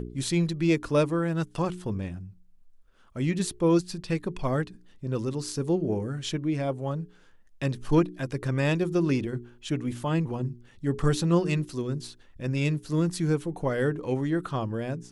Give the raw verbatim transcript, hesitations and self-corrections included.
You seem to be a clever and a thoughtful man. Are you disposed to take a part in a little civil war, should we have one, and put at the command of the leader, should we find one, your personal influence and the influence you have acquired over your comrades?